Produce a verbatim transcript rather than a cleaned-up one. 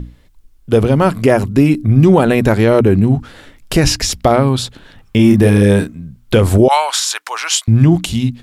de vraiment regarder, nous, à l'intérieur de nous, qu'est-ce qui se passe et de, de voir si c'est pas juste nous qui